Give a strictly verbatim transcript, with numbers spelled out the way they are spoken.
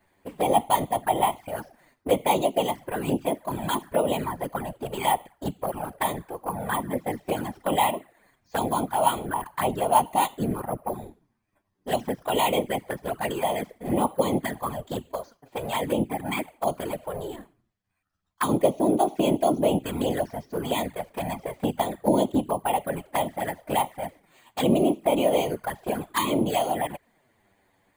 de la Panta Palacios detalla que las provincias con más problemas de conectividad y por lo tanto con más deserción escolar son Huancabamba, Ayabaca y Morropón. Los escolares de estas localidades no cuentan con equipos, señal de internet o telefonía. Aunque son doscientos veinte mil los estudiantes que necesitan un equipo para conectarse a las clases, el Ministerio de Educación ha enviado la